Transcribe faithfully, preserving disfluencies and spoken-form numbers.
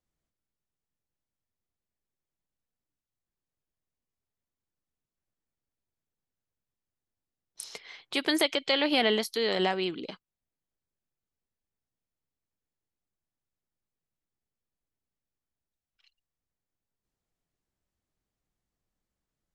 Yo pensé que teología era el estudio de la Biblia.